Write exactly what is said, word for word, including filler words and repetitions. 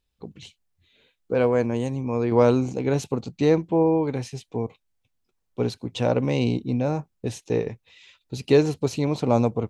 cumplí. Pero bueno, ya ni modo. Igual, gracias por tu tiempo, gracias por, por escucharme y, y nada, este, pues si quieres después seguimos hablando, pero